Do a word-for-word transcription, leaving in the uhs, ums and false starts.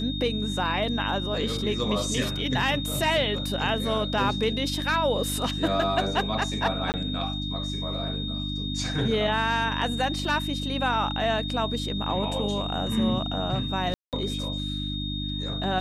Camping sein. Also ich ja, lege mich nicht ja. in ein Zelt. Also ja, da richtig. bin ich raus. Ja, also maximal eine Nacht, maximal eine Nacht. Und, ja. ja, also dann schlafe ich lieber, äh, glaube ich, im Auto. Im Auto. Also, äh, weil ich... ich auch. Ja. Äh,